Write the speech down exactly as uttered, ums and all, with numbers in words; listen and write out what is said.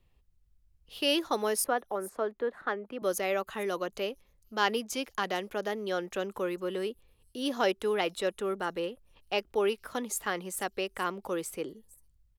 সেই সময়ছোৱাত অঞ্চলটোত শান্তি বজাই ৰখাৰ লগতে বাণিজ্যিক আদান প্ৰদান নিয়ন্ত্ৰণ কৰিবলৈ ই হয়তো ৰাজ্যটোৰ বাবে এক পৰীক্ষণ স্থান হিচাপে কাম কৰিছিল।